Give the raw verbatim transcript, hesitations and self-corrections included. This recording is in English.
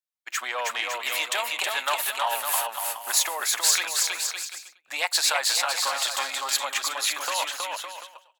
which we all need. If you don't get enough of restorative sleep, the exercise is not going to do you as much good as you thought.